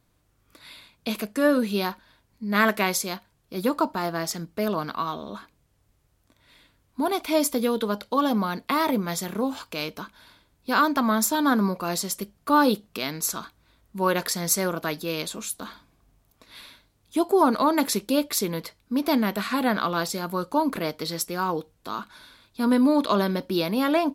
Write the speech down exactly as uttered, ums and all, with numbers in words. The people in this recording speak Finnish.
Ehkä köyhiä, nälkäisiä ja jokapäiväisen pelon alla. Monet heistä joutuvat olemaan äärimmäisen rohkeita ja antamaan sananmukaisesti kaikkensa voidakseen seurata Jeesusta. Joku on onneksi keksinyt, miten näitä hädänalaisia voi konkreettisesti auttaa, ja me muut olemme pieniä lenkkejä